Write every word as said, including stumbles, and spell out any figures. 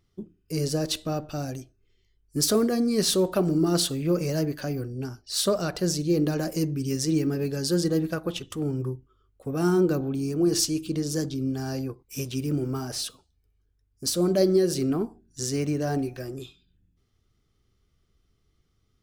eza kipaapaali. Nsonda nnyo esooka mu maaso yo erabika yonna, so ate ziri endala ebbiri eziri emabega zo zirabikako kitundu kubanga buli emu esiikiriza ginnaayo egiri mu maaso. Nsonda nnya zino zeeriraaniganye.